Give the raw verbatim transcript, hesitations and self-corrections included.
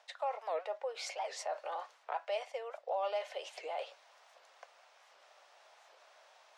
gormod o bwyslais arno, a beth yw'r ôl effeithiau?